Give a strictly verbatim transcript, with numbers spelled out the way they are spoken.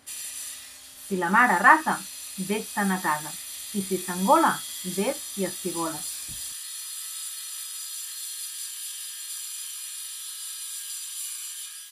Si la mare rasa, ves-te'n a casa, i si s'engola, ves i espigoles.